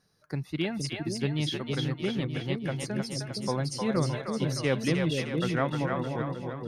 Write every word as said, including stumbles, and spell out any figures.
конференции без дальнейшего промедления принять консенсус, сбалансированную и всеобъемлющую программу работы.